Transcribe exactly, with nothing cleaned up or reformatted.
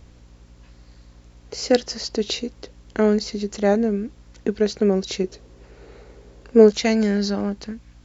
сердце стучит, а он сидит рядом и просто молчит. Молчание золото.